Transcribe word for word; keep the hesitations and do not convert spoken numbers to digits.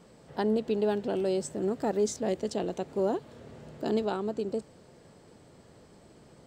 అన్ని పిండి వంటలలో వేస్తాను, కర్రీస్లో అయితే చాలా తక్కువ. కానీ వామ తింటే